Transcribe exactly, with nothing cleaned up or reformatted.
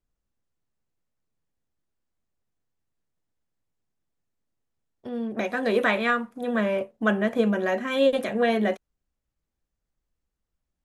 Ừ, bạn có nghĩ vậy không? Nhưng mà mình á thì mình lại thấy chẳng qua là